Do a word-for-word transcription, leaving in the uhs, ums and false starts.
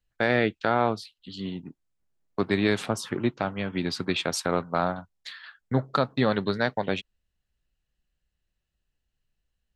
pé e tal, que poderia facilitar a minha vida se eu deixasse ela lá no canto de ônibus, né? Quando a